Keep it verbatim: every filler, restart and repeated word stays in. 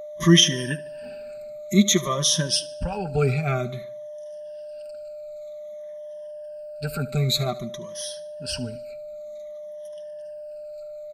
appreciate it. Each of us has probably had different things happen to us this week.